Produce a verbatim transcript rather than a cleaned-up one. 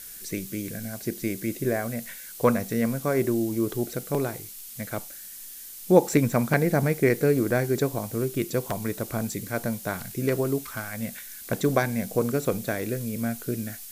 สี่ปีแล้วนะครับสิบสี่ปีที่แล้วเนี่ยคนอาจจะยังไม่ค่อยดู YouTube สักเท่าไหร่นะครับพวกสิ่งสำคัญที่ทำให้ครีเอเตอร์อยู่ได้คือเจ้าของธุรกิจเจ้าของผลิตภัณฑ์สินค้าต่างๆที่เรียกว่าลูกค้าเนี่ยปัจจุบันเนี่ยคนก็สนใจเรื่องนี้มากขึ้นนะ